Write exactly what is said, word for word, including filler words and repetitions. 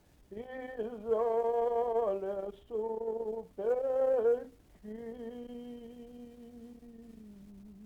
izole super